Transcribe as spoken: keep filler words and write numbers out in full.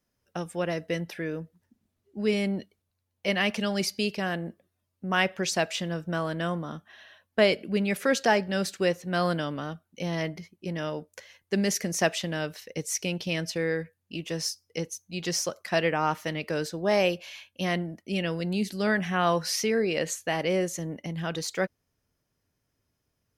of what I've been through. When, and I can only speak on my perception of melanoma, but when you're first diagnosed with melanoma and, you know, the misconception of it's skin cancer, you just, it's, you just cut it off and it goes away. And, you know, when you learn how serious that is and, and how destructive,